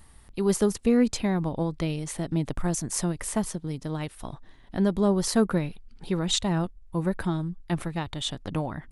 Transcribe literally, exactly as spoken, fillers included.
It was those very terrible old days that made the present so excessively delightful, and the blow was so great, he rushed out, overcome, and forgot to shut the door.